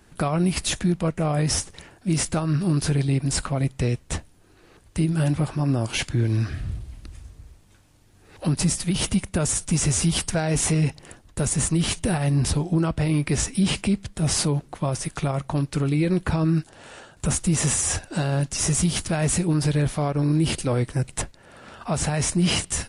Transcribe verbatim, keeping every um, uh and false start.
gar nichts spürbar da ist, wie ist dann unsere Lebensqualität? Dem einfach mal nachspüren. Und es ist wichtig, dass diese Sichtweise, dass es nicht ein so unabhängiges Ich gibt, das so quasi klar kontrollieren kann, dass dieses, äh, diese Sichtweise unsere Erfahrung nicht leugnet. Das heißt nicht,